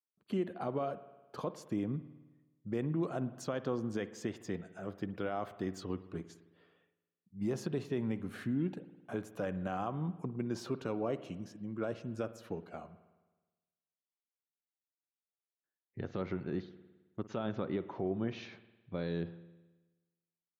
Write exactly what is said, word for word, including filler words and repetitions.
geht aber trotzdem, wenn du an zweitausendsechs, sechzehn auf den Draft Day zurückblickst, wie hast du dich denn gefühlt, als dein Name und Minnesota Vikings in dem gleichen Satz vorkamen? Ja, es war schon, ich würde sagen, es war eher komisch, weil